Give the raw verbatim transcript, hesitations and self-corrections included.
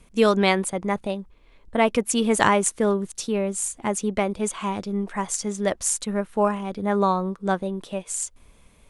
The old man said nothing, but I could see his eyes fill with tears as he bent his head and pressed his lips to her forehead in a long, loving kiss.